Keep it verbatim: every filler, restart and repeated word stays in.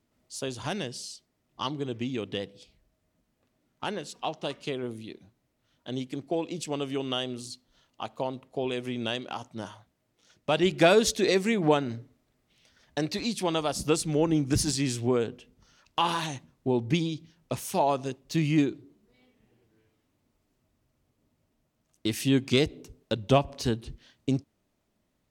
says, Hannes, I'm going to be your daddy. Hannes, I'll take care of you. And he can call each one of your names. I can't call every name out now. But he goes to everyone. And to each one of us this morning, this is his word. I will be a father to you. If you get adopted into